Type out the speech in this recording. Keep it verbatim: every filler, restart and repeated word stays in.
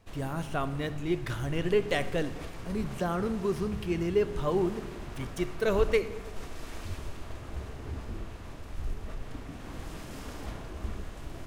त्या सामन्यातले घाणेरडे टॅकल आणि जाणून बुजून केलेले फाऊल विचित्र होते.